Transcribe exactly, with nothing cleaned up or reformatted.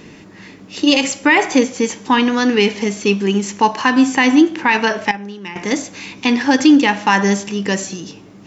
He expressed his disappointment with his siblings for publicising private family matters and hurting their father's legacy